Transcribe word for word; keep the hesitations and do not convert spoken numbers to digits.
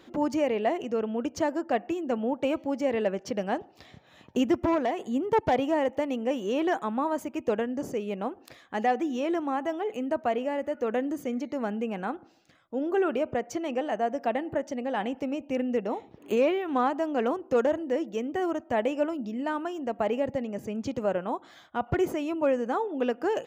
பூஜை அறையில் இது ஒரு முடிச்சாக கட்டி இந்த மூட்டையை பூஜை அறையில் வச்சுடுங்க. இது போல் இந்த பரிகாரத்தை நீங்கள் ஏழு அமாவாசைக்கு தொடர்ந்து செய்யணும். அதாவது ஏழு மாதங்கள் இந்த பரிகாரத்தை தொடர்ந்து செஞ்சுட்டு வந்தீங்கன்னா உங்களுடைய பிரச்சனைகள், அதாவது கடன் பிரச்சனைகள் அனைத்துமே தீர்ந்துடும். ஏழு மாதங்களும் தொடர்ந்து எந்த ஒரு தடைகளும் இல்லாமல் இந்த பரிகாரத்தை நீங்கள் செஞ்சுட்டு வரணும். அப்படி செய்யும் பொழுது தான் உங்களுக்கு